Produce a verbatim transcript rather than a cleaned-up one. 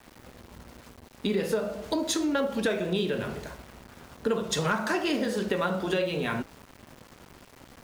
이래서 엄청난 부작용이 일어납니다. 그러면 정확하게 했을 때만 부작용이 안